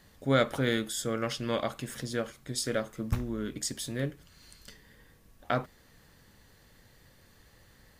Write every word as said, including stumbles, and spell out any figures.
Ouais, après, que ce soit l'enchaînement arc et freezer, que c'est l'arc-bout euh, exceptionnel.